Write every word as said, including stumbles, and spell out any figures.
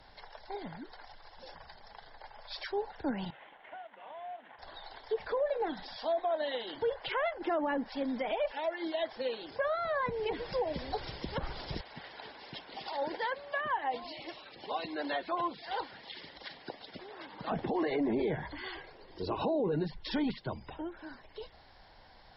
Hello? Strawberry. He's calling us. Tommy! We can't go out in this. Harrietty! Run! Oh, the mud! Mind the nettles. I pull it in here. There's a hole in this tree stump. Oh,